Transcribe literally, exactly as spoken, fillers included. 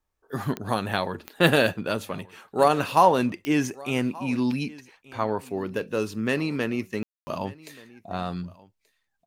Ron Howard. That's funny. Ron Holland is an elite power forward that does many, many things well. Um,